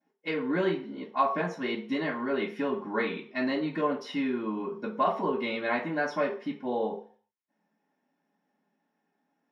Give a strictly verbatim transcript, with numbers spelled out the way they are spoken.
It really offensively, it didn't really feel great, and then you go into the Buffalo game, and I think that's why people